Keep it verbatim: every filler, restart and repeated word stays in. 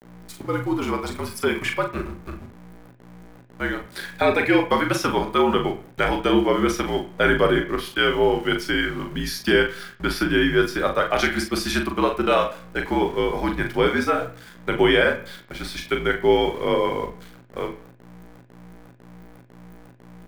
to bude jako udržovat, neříkám si, co je jako špatně. Tak jo. Hele, tak jo, bavíme se o hotelu, nebo ne hotelu, bavíme se o anybody, prostě o věci, v místě, kde se dějí věci a tak. A řekli jsme si, že to byla teda jako uh, hodně tvoje vize, nebo je, a že jsi ten jako uh, uh,